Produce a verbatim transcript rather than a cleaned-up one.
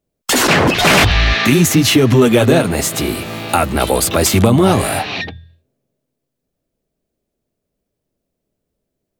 Тысяча благодарностей. Одного спасибо мало.